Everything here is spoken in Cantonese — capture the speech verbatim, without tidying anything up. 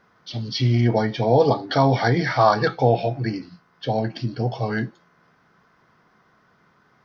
甚至為咗能夠喺下一個學年再見到佢